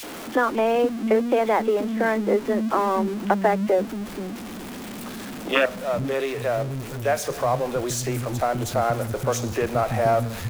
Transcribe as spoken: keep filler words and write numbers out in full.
It's not me. They're saying that the insurance isn't um, effective. Yeah, uh, Betty, uh, that's the problem that we see from time to time. If the person did not have